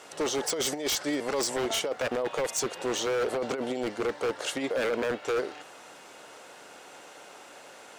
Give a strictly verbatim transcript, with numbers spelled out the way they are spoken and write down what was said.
którzy coś wnieśli w rozwój świata, naukowcy, którzy wyodrębnili grupy krwi, elementy